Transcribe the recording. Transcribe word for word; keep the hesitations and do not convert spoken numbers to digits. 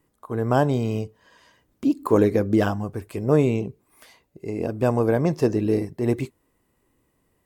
con le mani piccole che abbiamo, perché noi eh, abbiamo veramente delle, delle piccole